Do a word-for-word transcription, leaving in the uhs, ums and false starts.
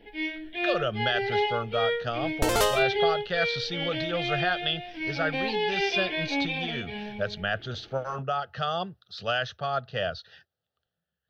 Go to mattressfirm.com forward slash podcast to see what deals are happening as I read this sentence to you. That's mattressfirm.com slash podcast.